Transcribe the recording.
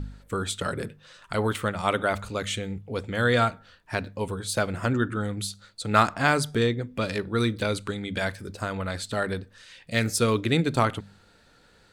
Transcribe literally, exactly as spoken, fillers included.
first started. I worked for an autograph collection with Marriott, had over seven hundred rooms, so not as big, but it really does bring me back to the time when I started. And so getting to talk to